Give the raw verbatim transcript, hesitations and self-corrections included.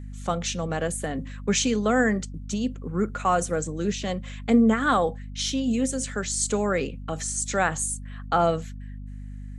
functional medicine, where she learned deep root cause resolution. And now she uses her story of stress, of